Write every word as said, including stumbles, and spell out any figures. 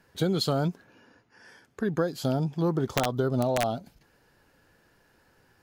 It's in the sun. Pretty bright sun. A little bit of cloud there, but not a lot.